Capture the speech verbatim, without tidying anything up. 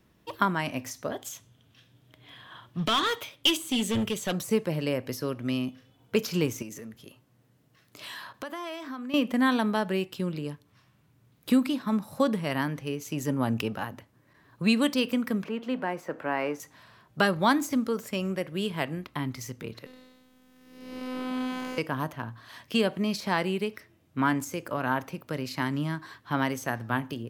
are my experts. बात इस season के सबसे पहले एपिसोड में पिछले सीजन की। पता है हमने इतना लंबा ब्रेक क्यों लिया? क्योंकि हम खुद हैरान थे सीजन वन के बाद. We were taken completely by surprise by one simple thing that we hadn't anticipated. कहा था कि अपने शारीरिक, मानसिक और आर्थिक परेशानियां हमारे साथ बांटिए